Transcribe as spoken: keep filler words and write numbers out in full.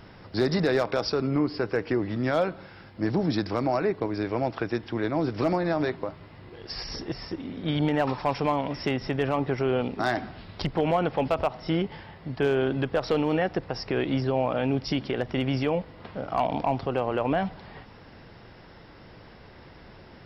Vous avez dit d'ailleurs personne n'ose s'attaquer aux Guignols, mais vous, vous y êtes vraiment allé, quoi. Vous avez vraiment traité de tous les noms, vous êtes vraiment énervé, quoi. C'est, c'est, ils m'énervent, franchement. C'est, c'est des gens que je, ouais. qui pour moi ne font pas partie de, de personnes honnêtes parce qu'ils ont un outil qui est la télévision euh, en, entre leurs, leurs mains.